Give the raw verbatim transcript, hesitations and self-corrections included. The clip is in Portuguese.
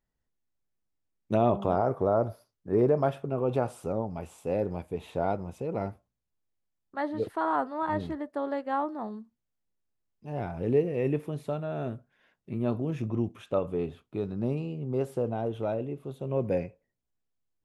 Não, claro, claro. Ele é mais pro negócio de ação, mais sério, mais fechado, mas sei lá. Mas vou te Eu- falar, não acho hum. ele tão legal, não. É, ele, ele funciona em alguns grupos, talvez, porque nem Mercenários lá ele funcionou bem.